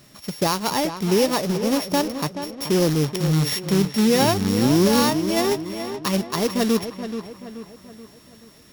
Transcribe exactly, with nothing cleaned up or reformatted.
Jahre alt, Lehrer im Ruhestand, hat Theologie studiert, Daniel, ein alter Luther.